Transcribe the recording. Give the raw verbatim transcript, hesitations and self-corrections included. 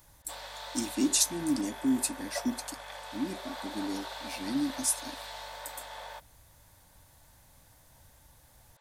И вечно нелепые у тебя шутки. Мне папа велел, Женя оставь.